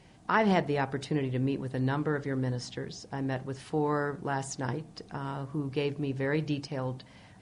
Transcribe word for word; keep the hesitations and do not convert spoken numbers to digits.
I've had the opportunity to meet with a number of your ministers. I met with four last night uh, who gave me very detailed